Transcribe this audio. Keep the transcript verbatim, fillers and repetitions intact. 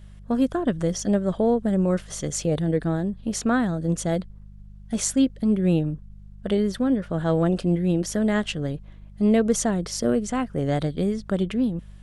While he thought of this and of the whole metamorphosis he had undergone, he smiled and said, "I sleep and dream, but it is wonderful how one can dream so naturally, and know besides so exactly that it is but a dream."